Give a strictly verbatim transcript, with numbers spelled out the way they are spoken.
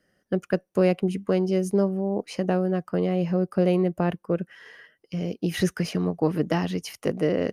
na przykład po jakimś błędzie znowu siadały na konia, jechały kolejny parkour i wszystko się mogło wydarzyć wtedy